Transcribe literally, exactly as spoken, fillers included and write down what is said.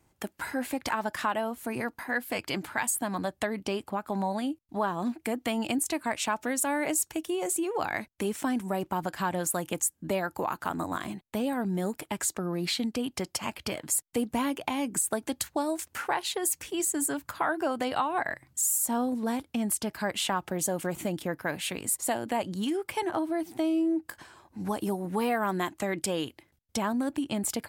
The perfect avocado for your perfect impress them on the third date guacamole? Well, good thing Instacart shoppers are as picky as you are. They find ripe avocados like it's their guac on the line. They are milk expiration date detectives. They bag eggs like the twelve precious pieces of cargo they are. So let Instacart shoppers overthink your groceries so that you can overthink what you'll wear on that third date. Download the Instacart